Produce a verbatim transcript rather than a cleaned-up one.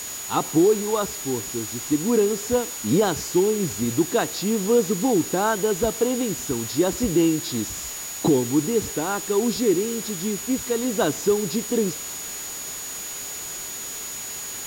apoio às forças de segurança e ações educativas voltadas à prevenção de acidentes, como destaca o gerente de fiscalização de transporte.